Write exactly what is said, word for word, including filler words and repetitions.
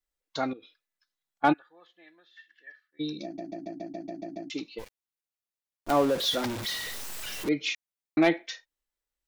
tunnel. And the host name is Jeffrey T K. Now let's run it. Which connect